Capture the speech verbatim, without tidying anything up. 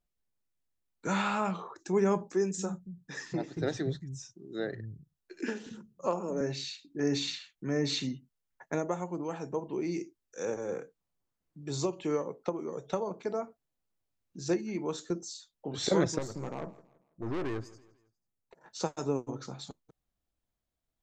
اه كنت بقول يا رب انسى. انا كنت ناسي بوسكيتس ازاي. اه ماشي ماشي ماشي. انا بقى هاخد واحد برضه ايه، آه بالظبط يعتبر يعتبر كده زي بوسكيتس استنى وسرعه استنى نص الملعب. ده دوري يا اسطى. صح دورك صح صح.